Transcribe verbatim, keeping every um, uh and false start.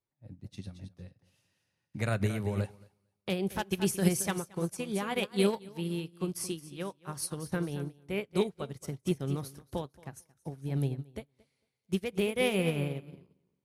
è decisamente gradevole. E infatti, visto che siamo a consigliare, io vi consiglio assolutamente, dopo aver sentito il nostro podcast ovviamente, di vedere